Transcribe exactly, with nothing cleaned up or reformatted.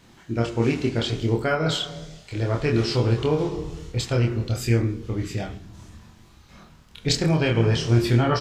das políticas equivocadas que leva tendo, sobre todo, esta Diputación Provincial. Este modelo de subvencionar os